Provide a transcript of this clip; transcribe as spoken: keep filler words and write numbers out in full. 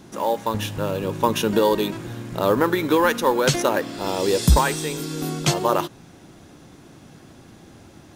all function, uh, you know, functionality. Uh, remember, you can go right to our website. Uh, we have pricing, a lot of